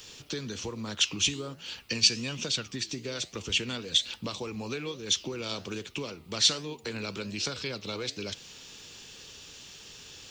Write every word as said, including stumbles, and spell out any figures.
de forma exclusiva enseñanzas artísticas profesionales bajo el modelo de escuela proyectual basado en el aprendizaje a través de las